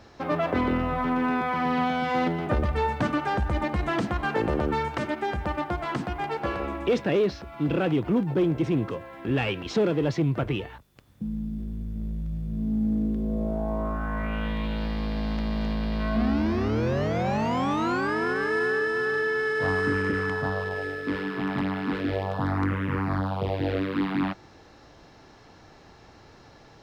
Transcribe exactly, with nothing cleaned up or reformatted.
Esta es Radio Club veinticinco, la emisora de la simpatía.